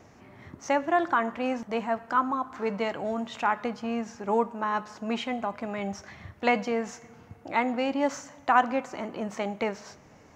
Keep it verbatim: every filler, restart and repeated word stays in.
Several countries, they have come up with their own strategies, roadmaps, mission documents, pledges and various targets and incentives